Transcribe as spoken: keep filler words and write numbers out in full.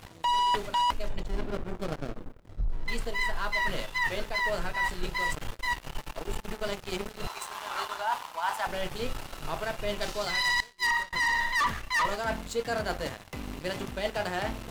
Video बना के अपने चैनल पर अपलोड कर रहा हूँ। इस तरीके से आप अपने पैन कार्ड को आधार कार्ड से लिंक कर सकते हैं और उस वीडियो को लाइक किए होगा, वहाँ से आप डायरेक्टली अपना पैन कार्ड को आधार कार्ड से लिंक कर सकते हैं। और अगर आप चेक करना चाहते हैं मेरा जो पैन कार्ड है